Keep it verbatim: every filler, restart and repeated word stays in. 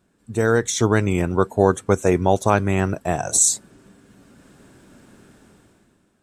Derek Sherinian records with a multi-man S.